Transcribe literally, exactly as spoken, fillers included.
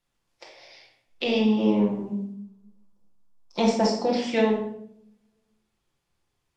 em, esta excursión